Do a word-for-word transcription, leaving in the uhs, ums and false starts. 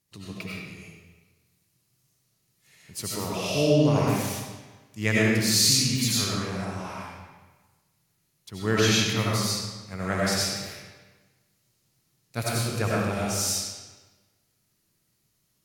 to look at me. And so for her whole life, the enemy deceives her in that lie, to where she becomes anorexic. That's what the devil does.